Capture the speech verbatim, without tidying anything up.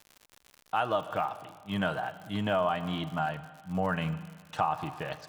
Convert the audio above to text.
I love coffee. You know that. You know I need my morning coffee fix.